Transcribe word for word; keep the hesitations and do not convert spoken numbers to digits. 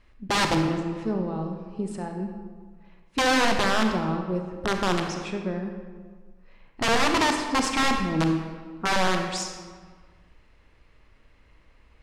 Babby doesn't feel well, he said, feeling like a round dog with both arms of sugar. And Rabbit asked to disturb him, or worse.